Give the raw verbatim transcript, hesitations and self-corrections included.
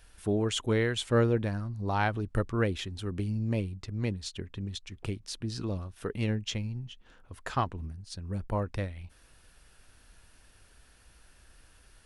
Four squares further down, lively preparations were being made to minister to Mister Catesby's love for interchange of compliments and repartee.